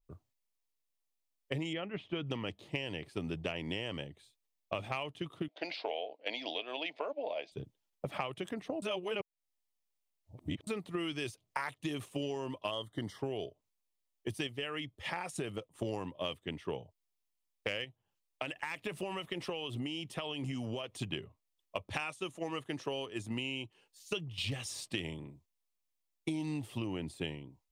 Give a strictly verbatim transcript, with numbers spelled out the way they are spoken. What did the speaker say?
And he understood the mechanics and the dynamics of how to c- control, and he literally verbalized it, of how to control. So when he wasn't through this active form of control. It's a very passive form of control, okay? An active form of control is me telling you what to do. A passive form of control is me suggesting, influencing,